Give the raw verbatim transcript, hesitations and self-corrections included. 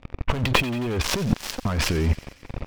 Twenty-two years since, I see.